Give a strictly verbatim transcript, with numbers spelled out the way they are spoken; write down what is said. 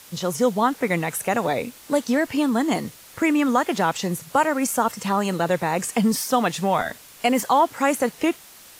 essentials you'll want for your next getaway, like European linen, premium luggage options, buttery soft Italian leather bags, and so much more. And is all priced at fifty